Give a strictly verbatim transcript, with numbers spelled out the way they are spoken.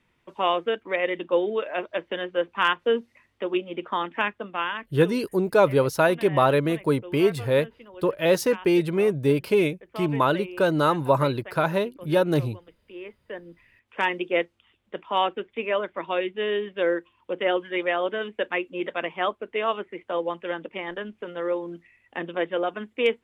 deposit ready to go as soon as this passes. यदि उनका व्यवसाय के बारे में कोई पेज है, तो ऐसे पेज में देखें कि मालिक का नाम वहाँ लिखा है या नहीं।